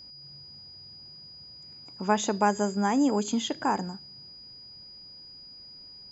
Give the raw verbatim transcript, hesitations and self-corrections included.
ваша база знаний очень шикарно